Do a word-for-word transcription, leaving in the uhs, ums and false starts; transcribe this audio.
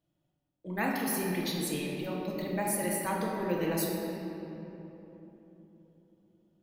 Un altro semplice esempio potrebbe essere stato quello della sua